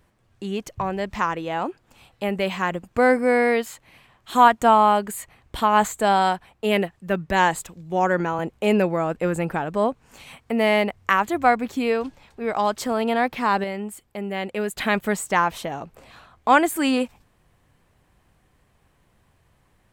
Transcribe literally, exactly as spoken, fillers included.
eat on the patio, and they had burgers, hot dogs, pasta, and the best watermelon in the world. It was incredible. And then after barbecue, we were all chilling in our cabins, and then it was time for a staff show. Honestly,